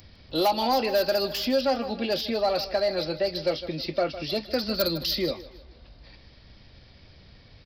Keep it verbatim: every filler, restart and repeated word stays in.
La memòria de traducció és la recopilació de les cadenes de text dels principals projectes de traducció.